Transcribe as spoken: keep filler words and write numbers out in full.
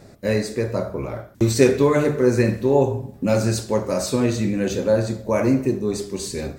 é espetacular. O setor representou nas exportações de Minas Gerais de quarenta e dois por cento.